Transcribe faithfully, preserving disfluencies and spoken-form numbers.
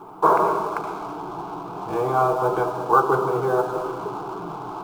Hang on a second, work with me here.